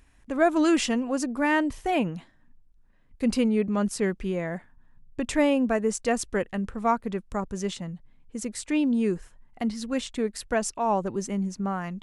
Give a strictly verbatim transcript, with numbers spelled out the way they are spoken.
"The Revolution was a grand thing," continued Monsieur Pierre, betraying by this desperate and provocative proposition his extreme youth and his wish to express all that was in his mind.